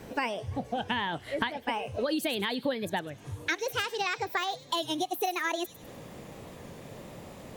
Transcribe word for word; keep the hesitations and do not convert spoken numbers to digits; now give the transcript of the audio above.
Fight. Wow. It's How, a fight. What are you saying? How are you calling this bad boy? I'm just happy that I could fight and, and get to sit in the audience